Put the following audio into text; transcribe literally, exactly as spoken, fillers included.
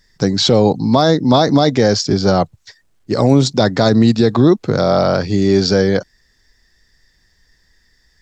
things. So my my my guest is uh he owns That Guy Media Group. Uh, he is a